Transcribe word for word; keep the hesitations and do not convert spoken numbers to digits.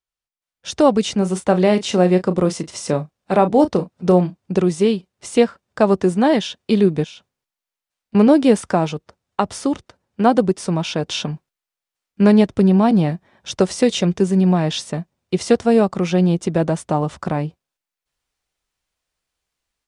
Что обычно заставляет человека бросить все – работу, дом, друзей, всех, кого ты знаешь и любишь? Многие скажут – абсурд, надо быть сумасшедшим. Но нет понимания, что все, чем ты занимаешься, и все твое окружение тебя достало в край.